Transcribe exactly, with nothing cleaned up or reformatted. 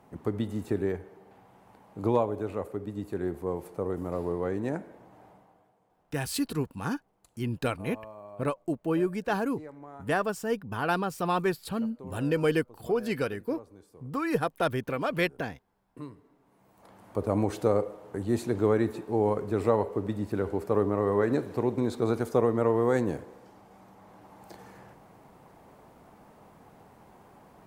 победители, главы держав-победителей во Второй мировой войне. त्यासित रूपमा इन्टरनेट र उपयोगिताहरू व्यावसायिक भाडामा समावेश छन् भन्ने मैले खोजी गरेको दुई हप्ताभित्रमा भेट्टाएँ। Потому что если говорить о державах-победителях во Второй мировой войне, то трудно не сказать о Второй мировой войне.